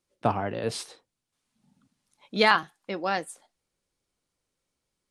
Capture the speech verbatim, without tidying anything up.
the hardest. Yeah, it was.